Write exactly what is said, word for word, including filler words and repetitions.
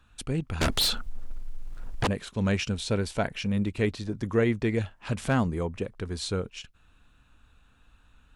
Spade, perhaps? An exclamation of satisfaction indicated that the gravedigger had found the object of his search.